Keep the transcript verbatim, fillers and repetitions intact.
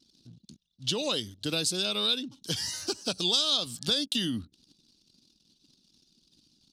Joy, did I say that already? Love, thank you.